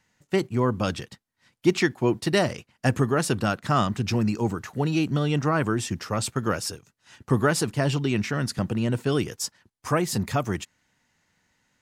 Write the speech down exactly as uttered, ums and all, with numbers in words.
fit your budget. Get your quote today at Progressive dot com to join the over twenty-eight million drivers who trust Progressive. Progressive Casualty Insurance Company and Affiliates. Price and coverage.